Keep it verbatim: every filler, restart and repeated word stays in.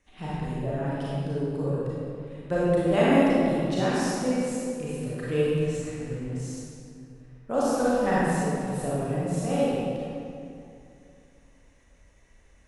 happy that I can do good. But to merit injustice is the greatest happiness. Rostov Hansen has often said,